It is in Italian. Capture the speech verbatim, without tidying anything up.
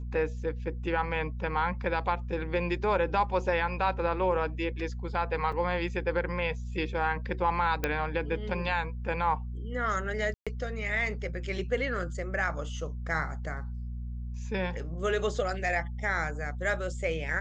se effettivamente, ma anche da parte del venditore. Dopo sei andata da loro a dirgli scusate, ma come vi siete permessi? Cioè anche tua madre non gli ha detto Mm, niente, no? no, non gli ha detto niente perché lì per lì non sembravo scioccata. Sì. Eh, Volevo solo andare a casa, però avevo sei